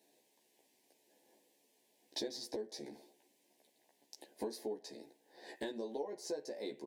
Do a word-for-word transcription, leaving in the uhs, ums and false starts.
Genesis thirteen, verse fourteen. And the Lord said to Abram,